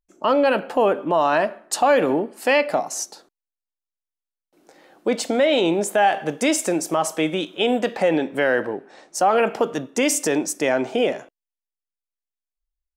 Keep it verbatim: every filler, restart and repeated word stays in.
I'm going to put my total fare cost, which means that the distance must be the independent variable. So I'm going to put the distance down here.